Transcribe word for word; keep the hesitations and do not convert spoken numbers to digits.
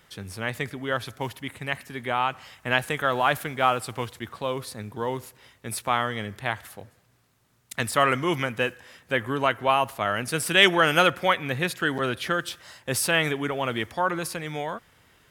And I think that we are supposed to be connected to God, and I think our life in God is supposed to be close and growth, inspiring, and impactful. And started a movement that, that grew like wildfire. And since today we're at another point in the history where the church is saying that we don't want to be a part of this anymore,